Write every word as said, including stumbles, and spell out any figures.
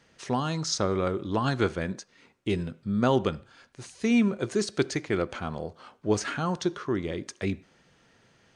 Flying Solo live event in Melbourne. The theme of this particular panel was how to create a